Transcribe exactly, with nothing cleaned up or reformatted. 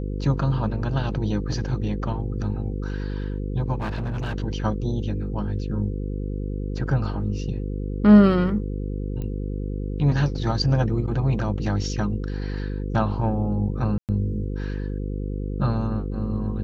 就刚好那个辣度也不是特别高，然后如果把它那个辣度调低一点的话，就就更好一些。嗯嗯，因为它主要是那个牛油的味道比较香，然后嗯嗯嗯。